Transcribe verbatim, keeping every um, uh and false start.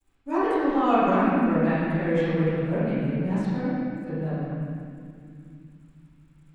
Rather too hard running for a man who carries your weight of learning, eh, Master? Said Melvin.